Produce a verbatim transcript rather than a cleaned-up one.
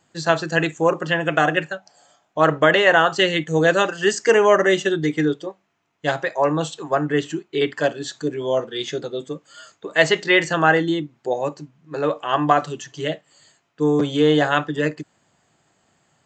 हिसाब से चौंतीस परसेंट का टारगेट था और बड़े आराम से हिट हो गया था। और रिस्क रिवॉर्ड रेशियो तो देखिए दोस्तों, यहाँ पे almost one raise to eight का रिस्क रिवॉर्ड रेशियो था दोस्तों। तो ऐसे ट्रेड्स हमारे लिए बहुत मतलब आम बात हो चुकी है। तो ये यहाँ पे जो है